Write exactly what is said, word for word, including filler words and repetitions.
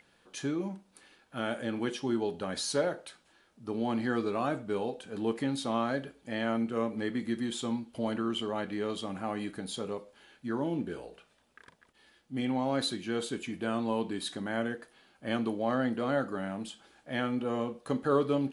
two, uh, in which we will dissect the one here that I've built and look inside and uh, maybe give you some pointers or ideas on how you can set up your own build. Meanwhile, I suggest that you download the schematic and the wiring diagrams and uh, compare them